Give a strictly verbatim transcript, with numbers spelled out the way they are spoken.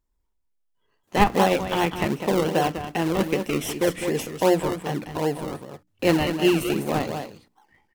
That way I can pull it up and look at these scriptures over and over in an easy way.